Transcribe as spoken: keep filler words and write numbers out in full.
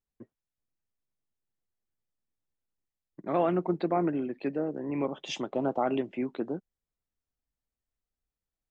اه انا كنت بعمل كده لاني ما روحتش مكان اتعلم فيه وكده.